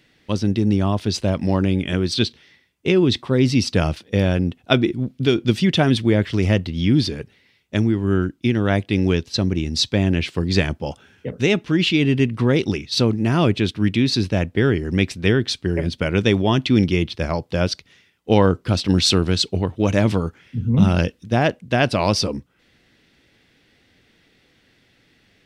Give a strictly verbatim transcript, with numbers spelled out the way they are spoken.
wasn't in the office that morning. It was just, it was crazy stuff. And I mean, the, the few times we actually had to use it and we were interacting with somebody in Spanish, for example, yep. they appreciated it greatly. So now it just reduces that barrier. It makes their experience yep. better. They want to engage the help desk or customer service or whatever. Mm-hmm. Uh, that that's awesome.